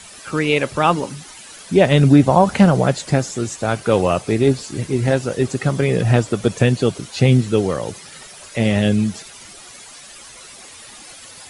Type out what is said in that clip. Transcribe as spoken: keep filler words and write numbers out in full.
create a problem. Yeah, and we've all kind of watched Tesla's stock go up. It is, it has, a, it's a company that has the potential to change the world, and